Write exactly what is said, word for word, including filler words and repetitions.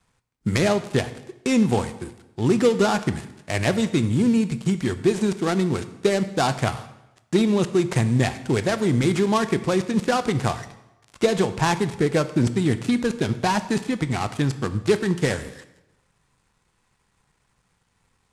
Mail check, invoices, legal documents, and everything you need to keep your business running with Stamps dot com. Seamlessly connect with every major marketplace and shopping cart. Schedule package pickups and see your cheapest and fastest shipping options from different carriers.